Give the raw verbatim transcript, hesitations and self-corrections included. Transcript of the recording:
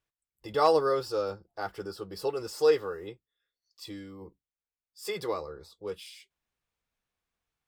the Dolorosa, after this, would be sold into slavery to sea dwellers, which